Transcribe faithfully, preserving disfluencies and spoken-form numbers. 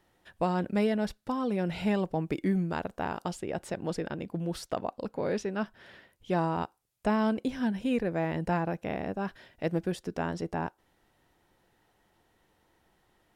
vaan meidän olisi paljon helpompi ymmärtää asiat semmosina niin kuin mustavalkoisina. Ja tää on ihan hirveän tärkeää, että me pystytään sitä